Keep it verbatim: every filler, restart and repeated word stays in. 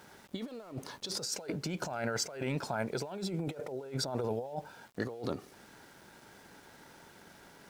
Even um, just a slight decline or a slight incline, as long as you can get the legs onto the wall, you're golden.